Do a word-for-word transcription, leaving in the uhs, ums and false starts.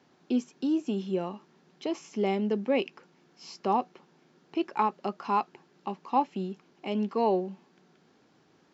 It's easy here, just slam the brake, stop, pick up A cup of coffee and go